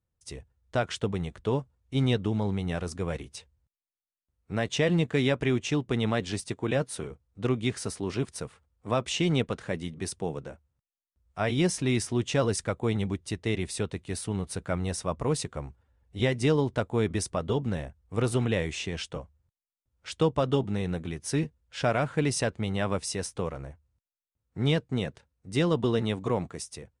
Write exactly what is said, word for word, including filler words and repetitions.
так чтобы никто и не думал меня разговорить. Начальника я приучил понимать жестикуляцию других сослуживцев, вообще не подходить без повода. А если и случалось какой-нибудь тетери все-таки сунуться ко мне с вопросиком, я делал такое бесподобное, вразумляющее что. Что подобные наглецы шарахались от меня во все стороны. Нет-нет, дело было не в громкости,